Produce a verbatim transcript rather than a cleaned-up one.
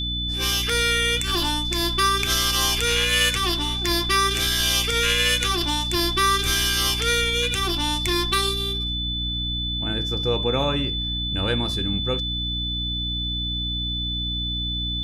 Bueno, esto es todo por hoy. Nos vemos en un próximo